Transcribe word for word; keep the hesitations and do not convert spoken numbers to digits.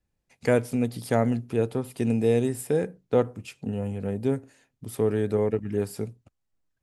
Karşısındaki Kamil Piatowski'nin değeri ise dört buçuk milyon euroydu. Bu soruyu doğru biliyorsun.